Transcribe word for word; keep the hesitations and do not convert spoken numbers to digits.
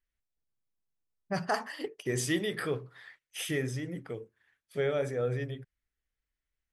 Qué cínico, qué cínico. Fue demasiado cínico.